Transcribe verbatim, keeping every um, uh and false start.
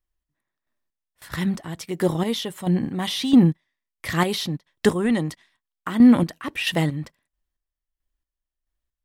Fremdartige Geräusche von Maschinen, kreischend, dröhnend, an- und abschwellend.